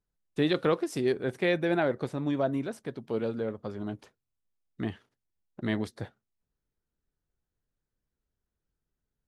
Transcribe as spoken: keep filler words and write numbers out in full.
Sí, yo creo que sí. Es que deben haber cosas muy vanilas que tú podrías leer fácilmente. Me, me gusta.